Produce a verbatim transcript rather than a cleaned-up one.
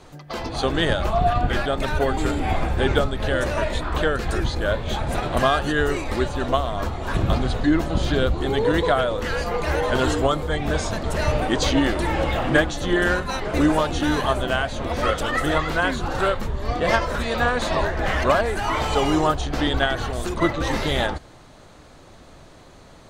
So Mia, they've done the portrait, they've done the character, character sketch. I'm out here with your mom on this beautiful ship in the Greek islands, and there's one thing missing. It's you. Next year, we want you on the national trip. And to be on the national trip, you have to be a national, right? So we want you to be a national as quick as you can.